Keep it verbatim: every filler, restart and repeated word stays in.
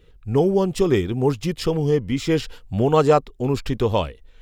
নৌ অঞ্চলের মসজিদসমূহে বিশেষ মোনাজাত অনুষ্ঠিত হয়